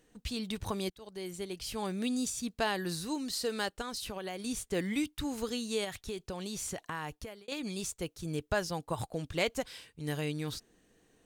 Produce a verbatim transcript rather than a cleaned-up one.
Pile du premier tour des élections municipales, zoom ce matin sur la liste Lutte ouvrière qui est en lice à Calais, une liste qui n'est pas encore complète. Une réunion